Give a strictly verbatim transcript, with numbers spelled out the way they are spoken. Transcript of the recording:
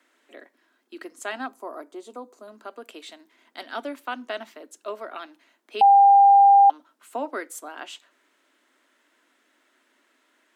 You can sign up for our digital plume publication and other fun benefits over on patreon forward slash